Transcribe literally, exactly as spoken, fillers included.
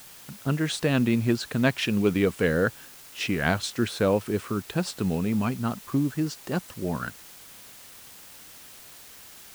Understanding his connection with the affair, she asked herself if her testimony might not prove his death warrant.